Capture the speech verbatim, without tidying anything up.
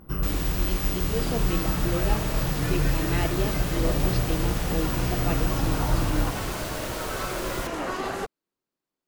El sitio sobre la flora de Canarias y otros temas hoy desaparecidos.